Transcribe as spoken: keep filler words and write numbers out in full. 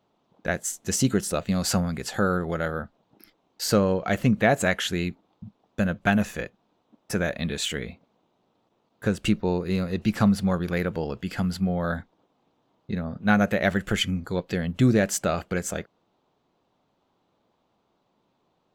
that's the secret stuff, you know, someone gets hurt or whatever. So I think that's actually been a benefit to that industry, because people, you know, it becomes more relatable. It becomes more, you know, not that the average person can go up there and do that stuff, but it's like,